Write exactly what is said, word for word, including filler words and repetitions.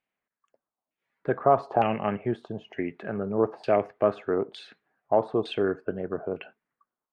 The Crosstown on Houston Street and the north-south bus routes also serve the neighborhood.